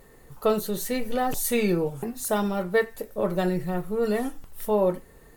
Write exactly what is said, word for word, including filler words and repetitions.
con sus siglas S I U, Samarbete Organisationen för